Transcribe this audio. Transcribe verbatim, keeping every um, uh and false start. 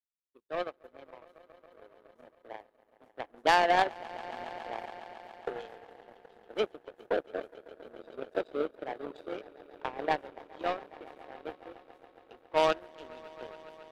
Y todos tenemos nuestras, nuestras miradas, nuestras y esto se traduce a la relación que se establece con